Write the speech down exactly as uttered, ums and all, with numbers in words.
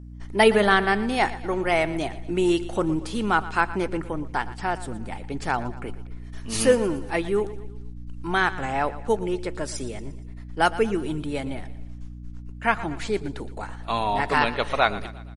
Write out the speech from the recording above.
ในเวลานั้นเนี่ยโรงแรมเนี่ยมีคนที่มาพักเนี่ยเป็นคนต่างชาติส่วนใหญ่เป็นชาวอังกฤษซึ่งอายุมากแล้วพวกนี้จะเกษียณแล้วไปอยู่อินเดียเนี่ยค่าครองชีพมันถูกกว่าอ๋อก็เหมือนกับฝรั่ง